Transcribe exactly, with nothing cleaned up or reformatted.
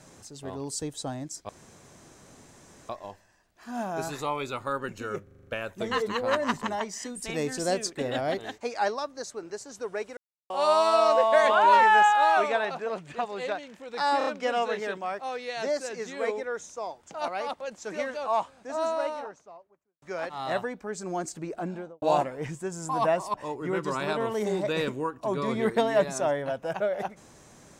This is a little safe science. Uh-oh. This is always a harbinger of bad things to come. You're wearing a nice suit today, so that's suit. good, all right? Hey, I love this one. This is the regular. Oh, there it is. Oh, we got a little double it's shot. For the oh, get over position. here, Mark. Oh, yeah. This is you. regular salt, all right? Oh, so here, oh, this oh. is regular salt, which is good. Uh, Every person wants to be under the water. Oh. This is the best. Oh, remember, you were just I have a full day of work to oh, go. Oh, do you here. really? Yeah. I'm sorry about that. All right.